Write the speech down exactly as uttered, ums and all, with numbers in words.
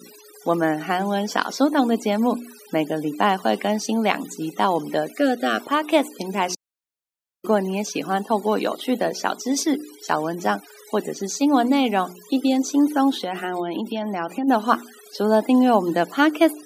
我们韩文小书童的节目每个礼拜会更新两集到我们的各大 Podcast 平台。如果你也喜欢透过有趣的小知识、小文章或者是新闻内容，一边轻松学韩文一边聊天的话，除了订阅我们的 Podcast